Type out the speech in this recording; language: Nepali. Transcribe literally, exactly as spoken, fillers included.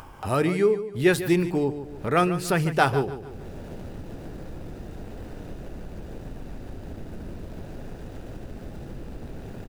हरियो यस दिनको रङ संहिता हो।